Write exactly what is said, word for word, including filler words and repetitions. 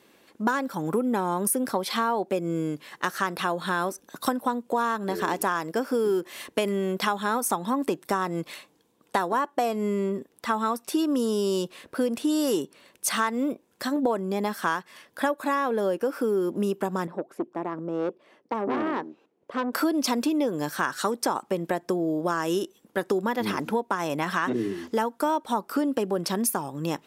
บ้านของรุ่นน้องซึ่งเขาเช่าเป็นอาคารทาวน์เฮาส์ค่อนข้างกว้างนะคะอาจารย์ก็คือเป็นทาวน์เฮาส์สองห้องติดกันแต่ว่าเป็นทาวน์เฮาส์ที่มีพื้นที่ชั้นข้างบนเนี่ยนะคะคร่าวๆเลยก็คือมีประมาณหกสิบตารางเมตรแต่ว่าทางขึ้นชั้นที่หนึ่งอะค่ะเขาเจาะเป็นประตูไว้ประตูมาตรฐานทั่วไปนะคะแล้วก็พอขึ้นไปบนชั้นสองเนี่ย